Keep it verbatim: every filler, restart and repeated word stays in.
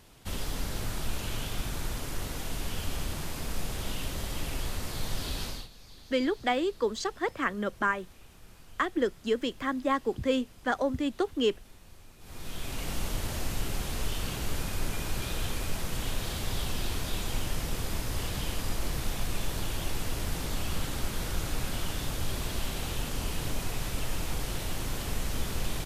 Vì lúc đấy cũng sắp hết hạn nộp bài. Áp lực giữa việc tham gia cuộc thi và ôn thi tốt nghiệp